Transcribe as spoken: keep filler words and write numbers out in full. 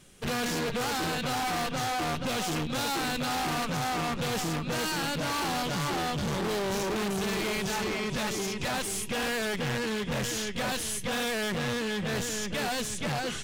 دشمن آقا دشمن آقا دشمن آقا زینب شکسته شکسته شکسته